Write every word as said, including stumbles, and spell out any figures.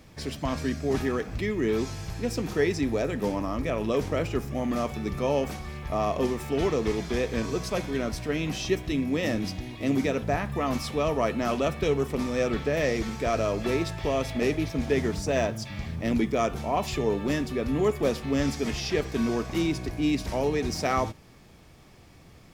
Response report here at Guru. We got some crazy weather going on. We got a low pressure forming off of the Gulf uh, over Florida a little bit, and it looks like we're gonna have strange shifting winds. And we got a background swell right now left over from the other day. We've got a waist plus, maybe some bigger sets, and we've got offshore winds. We got northwest winds going to shift to northeast to east all the way to south.